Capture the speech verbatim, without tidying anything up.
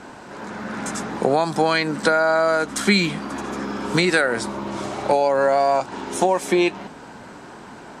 one point three meters or uh, four feet